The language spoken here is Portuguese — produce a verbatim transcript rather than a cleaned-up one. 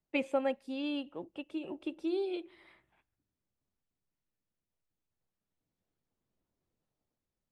Pensando aqui, o que que, o que que...